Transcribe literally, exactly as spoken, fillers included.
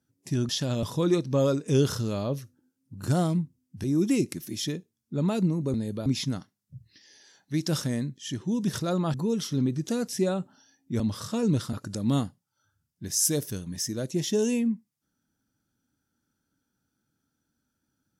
תרגשה יכול להיות בעל ערך רב גם ביהודי, כפי שלמדנו במשנה. וייתכן שהוא בכלל מעגול של מדיטציה ימחל מהקדמה לספר מסילת ישרים,